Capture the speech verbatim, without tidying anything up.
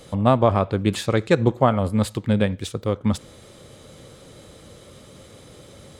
набагато більше ракет, буквально з наступний день після того, як ми